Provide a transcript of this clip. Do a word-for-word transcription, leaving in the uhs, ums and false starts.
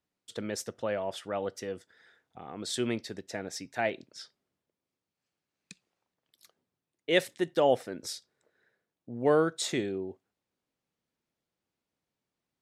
to miss the playoffs relative, uh, I'm assuming, to the Tennessee Titans. If the Dolphins were to